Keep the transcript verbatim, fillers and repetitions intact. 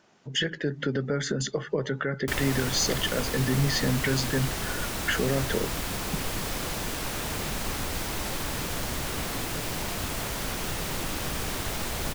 Objected to the presence of autocratic leaders such as Indonesian President Suharto.